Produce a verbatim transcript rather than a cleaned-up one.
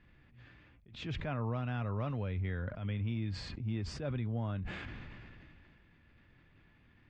it's just kind of run out of runway here. I mean, he's he is seventy-one.